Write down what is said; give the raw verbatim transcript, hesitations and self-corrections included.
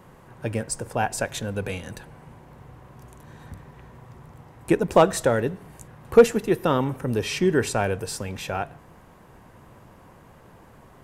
against the flat section of the band. Get the plug started. Push with your thumb from the shooter side of the slingshot.